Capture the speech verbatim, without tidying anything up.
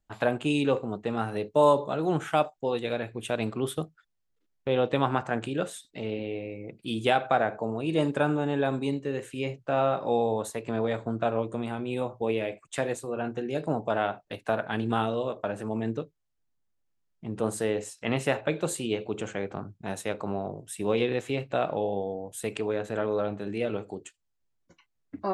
tranquilos, como temas de pop, algún rap puedo llegar a escuchar incluso, pero temas más tranquilos. Eh, y ya para como ir entrando en el ambiente de fiesta o sé que me voy a juntar hoy con mis amigos, voy a escuchar eso durante el día como para estar animado para ese momento. Entonces, en ese aspecto sí escucho reggaetón. O sea, como si voy a ir de fiesta o sé que voy a hacer algo durante el día, lo escucho.